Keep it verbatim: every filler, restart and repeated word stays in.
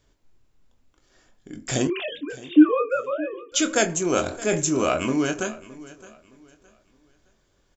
Конечно. Че, как дела? Как дела? Ну это...